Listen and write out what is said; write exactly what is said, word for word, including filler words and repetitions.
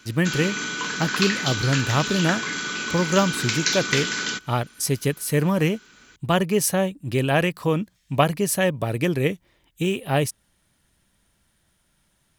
management ᱨᱮ ᱟᱹᱠᱤᱞ ᱟᱵᱷᱨᱟᱱ ᱫᱷᱟᱯ ᱨᱮᱱᱟᱜ ᱯᱨᱳᱜᱨᱟᱢ ᱥᱩᱡᱩᱠ ᱠᱟᱛᱮ ᱟᱨ ᱥᱮᱪᱮᱫ ᱥᱮᱨᱢᱟᱨᱮ ᱵᱟᱨᱜᱮᱥᱟᱭ ᱜᱮᱞᱟᱨᱮ ᱠᱷᱚᱱ ᱵᱟᱨᱜᱮᱥᱟᱭ ᱵᱟᱨᱜᱮᱞ ᱨᱮ ᱮ ᱟᱭ